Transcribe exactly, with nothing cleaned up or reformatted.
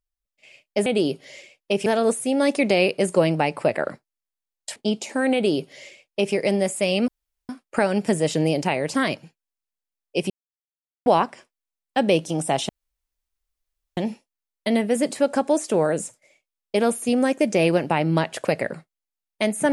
Eternity. If you let it'll seem like your day is going by quicker. Eternity. If you're in the same prone position the entire time. If you walk, a baking session, and a visit to a couple stores, it'll seem like the day went by much quicker. And some